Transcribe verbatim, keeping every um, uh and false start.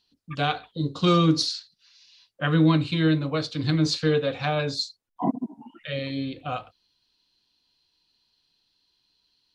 that includes everyone here in the Western Hemisphere that has a uh,